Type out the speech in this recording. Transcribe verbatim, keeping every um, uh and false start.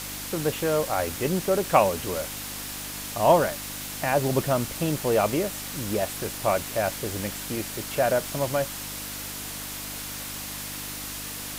of the show I didn't go to college with. Alright, as will become painfully obvious, yes, this podcast is an excuse to chat up some of my